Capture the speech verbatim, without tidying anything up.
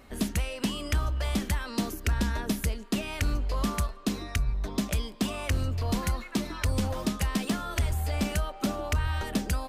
Baby, no perdamos más el tiempo, el tiempo. Tu boca yo deseo probar, no